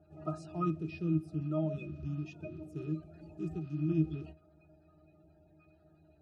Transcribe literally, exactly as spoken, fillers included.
was heute schon zu neuen Widerstand zählt, ist es die Möglichkeit,